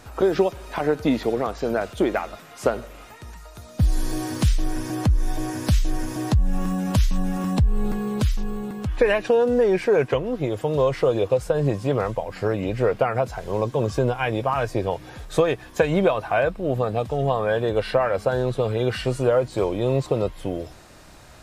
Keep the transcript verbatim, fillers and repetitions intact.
可以说它是地球上现在最大的三。这台车的内饰的整体风格设计和三系基本上保持一致，但是它采用了更新的 I D 八 的系统，所以在仪表台部分它更换为这个 十二点三英寸和一个 十四点九英寸的组